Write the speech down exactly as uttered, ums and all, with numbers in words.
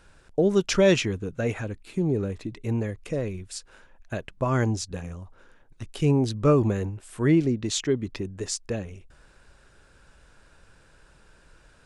All the treasure that they had accumulated in their caves at Barnesdale, the king's bowmen freely distributed this day.